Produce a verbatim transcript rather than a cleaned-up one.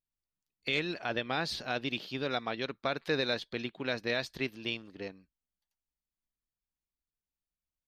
Él además ha dirigido la mayor parte de las películas de Astrid Lindgren.